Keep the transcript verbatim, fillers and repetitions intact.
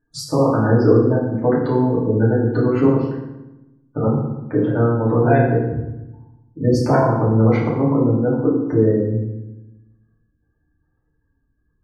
بس طبعا انا عايز اقول لك برضه ان انا جبت له شغل. تمام. كده كان الموضوع ده أيوة. كده نسطع، كنا ما شاء الله كنا بناخد